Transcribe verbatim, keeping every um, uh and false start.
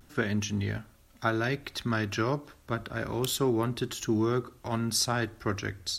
software engineer. I liked my job, but I also wanted to work on side projects.